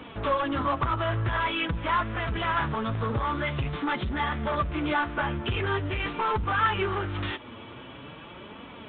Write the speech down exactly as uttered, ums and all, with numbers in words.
До нього повертається земля, воно солоне і смачне, солодке м'ясо іноді бувають.